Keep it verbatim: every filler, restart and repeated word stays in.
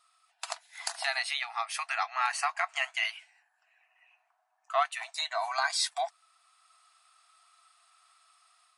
Xe này sử dụng hộp số tự động sáu cấp nha anh chị. Có chuyển chế độ Live Sport.